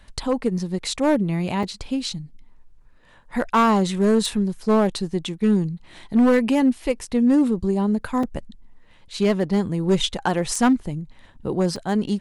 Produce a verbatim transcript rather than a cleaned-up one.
tokens of extraordinary agitation. Her eyes rose from the floor to the dragoon, and were again fixed immovably on the carpet. She evidently wished to utter something, but was unequal